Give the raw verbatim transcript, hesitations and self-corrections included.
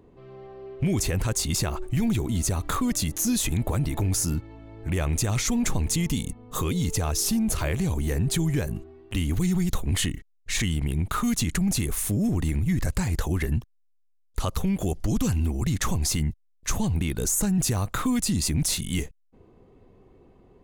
目前他旗下拥有一家科技咨询管理公司、两家双创基地和一家新材料研究院。李薇薇同志是一名科技中介服务领域的带头人，他通过不断努力创新，创立了三家科技型企业。